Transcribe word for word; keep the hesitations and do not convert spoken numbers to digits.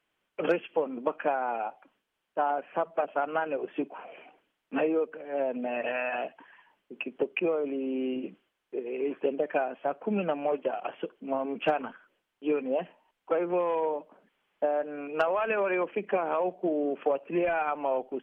respond mpaka saa saba saa nane usiku. Na hiyo kitokeo ili itendeka saa kumi na moja mchana jioni eh. Kwa hivyo na wale waliofika haukufuatilia ama